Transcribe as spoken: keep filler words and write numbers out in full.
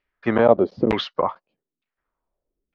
Primaire de South Park.